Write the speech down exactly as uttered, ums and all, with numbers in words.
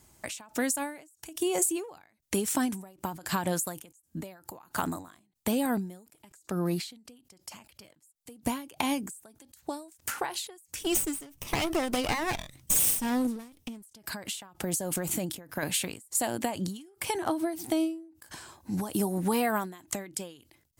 Our shoppers are as picky as you are. They find ripe avocados like it's their guac on the line. They are milk expiration date detectives. They bag eggs like the twelve precious pieces of cargo they are. So let Instacart shoppers overthink your groceries so that you can overthink what you'll wear on that third date.